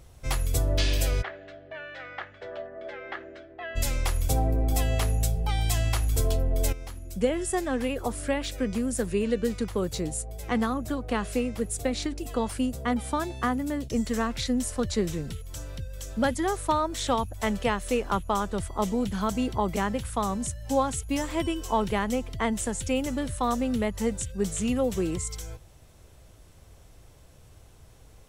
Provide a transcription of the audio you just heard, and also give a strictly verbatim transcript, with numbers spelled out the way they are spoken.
There is an array of fresh produce available to purchase, an outdoor cafe with specialty coffee and fun animal interactions for children. Majra Farm Shop and Cafe are part of Abu Dhabi Organic Farms, who are spearheading organic and sustainable farming methods with zero waste.